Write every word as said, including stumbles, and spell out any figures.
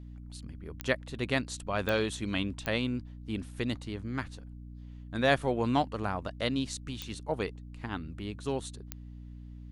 This may be objected against by those who maintain the infinity of matter, and therefore will not allow that any species of it can be exhausted.